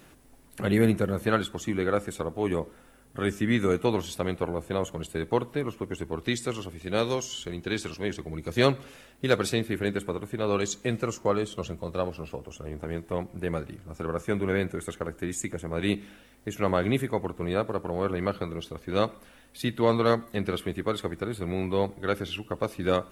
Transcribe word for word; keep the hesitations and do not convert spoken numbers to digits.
A nivel internacional es posible gracias al apoyo recibido de todos los estamentos relacionados con este deporte, los propios deportistas, los aficionados, el interés de los medios de comunicación y la presencia de diferentes patrocinadores, entre los cuales nos encontramos nosotros, el Ayuntamiento de Madrid. La celebración de un evento de estas características en Madrid es una magnífica oportunidad para promover la imagen de nuestra ciudad, situándola entre las principales capitales del mundo gracias a su capacidad